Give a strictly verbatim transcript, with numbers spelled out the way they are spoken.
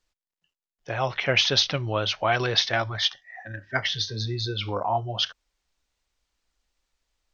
The healthcare system was widely established and infectious diseases were almost